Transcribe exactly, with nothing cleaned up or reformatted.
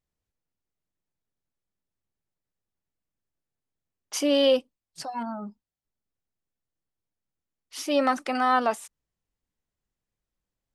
Sí, son, sí, más que nada las